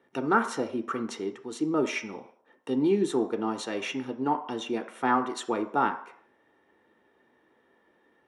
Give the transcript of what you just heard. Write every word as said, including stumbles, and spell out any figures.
The matter he printed was emotional. The news organisation had not as yet found its way back.